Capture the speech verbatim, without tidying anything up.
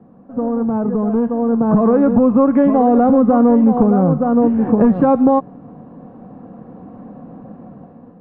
مردانه کارهای بزرگ این عالم رو زنان میکنن. امشب ما